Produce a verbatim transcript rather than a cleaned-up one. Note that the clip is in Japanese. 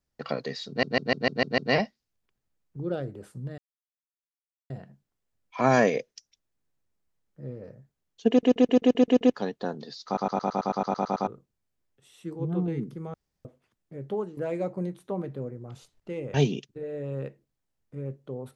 だからですね。ね、ね、ね、ね、ね、ね。ぐらいですね。はい。ええ。それで、行かれたんですか？仕う事で行ん。きまえー当時大学に勤めておりましはて、い。で、えっと、